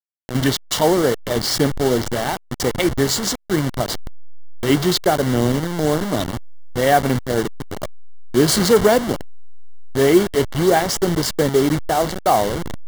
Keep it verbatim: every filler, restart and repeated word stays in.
and just color it as simple as that and say, hey, this is a dream customer. They just got a million or more in money. They have an imperative to grow. This is a red one. They, if you ask them to spend eighty thousand dollars,